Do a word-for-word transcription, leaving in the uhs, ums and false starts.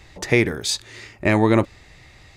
taters. And we're going to